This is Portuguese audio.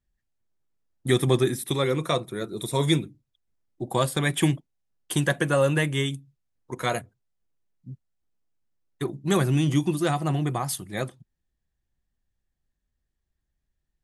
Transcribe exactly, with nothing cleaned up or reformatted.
E eu tô botando isso tudo largando no carro, tá ligado? Eu tô só ouvindo. O Costa mete um. Quem tá pedalando é gay. Pro cara. Eu, meu, mas um mendigo com duas garrafas na mão, bebaço, tá ligado?